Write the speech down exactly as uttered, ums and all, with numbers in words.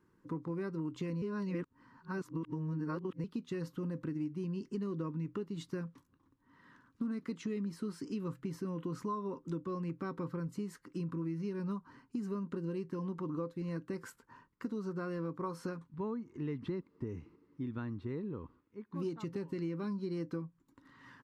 проповядва учение, аз работники често непредвидими и неудобни пътища. Но нека чуем Исус и в писаното слово, допълни папа Франциск импровизирано, извън предварително подготвения текст, като зададе въпроса: Voi leggete il Vangelo? Вие четете ли Евангелието?